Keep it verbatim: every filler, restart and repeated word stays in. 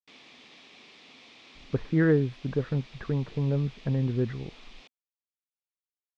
But here is the difference between kingdoms and individuals.